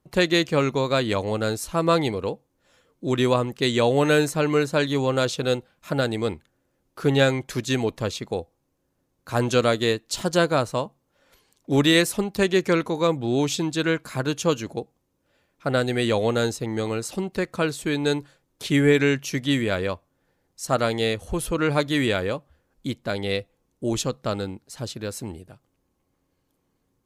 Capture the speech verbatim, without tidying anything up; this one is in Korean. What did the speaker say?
선택의 결과가 영원한 사망이므로 우리와 함께 영원한 삶을 살기 원하시는 하나님은 그냥 두지 못하시고 간절하게 찾아가서 우리의 선택의 결과가 무엇인지를 가르쳐주고 하나님의 영원한 생명을 선택할 수 있는 기회를 주기 위하여 사랑의 호소를 하기 위하여 이 땅에 오셨다는 사실이었습니다.